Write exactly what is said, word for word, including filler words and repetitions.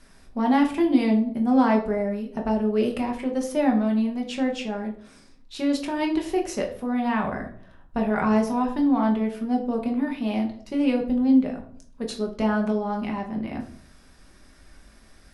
One afternoon, in the library, about a week after the ceremony in the churchyard, she was trying to fix it for an hour, but her eyes often wandered from the book in her hand to the open window, which looked down the long avenue.